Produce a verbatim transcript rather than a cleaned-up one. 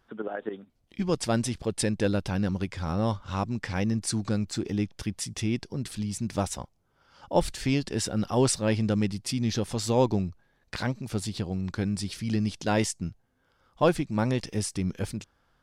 zu beseitigen. Über zwanzig Prozent der Lateinamerikaner haben keinen Zugang zu Elektrizität und fließend Wasser. Oft fehlt es an ausreichender medizinischer Versorgung. Krankenversicherungen können sich viele nicht leisten. Häufig mangelt es dem öffentlichen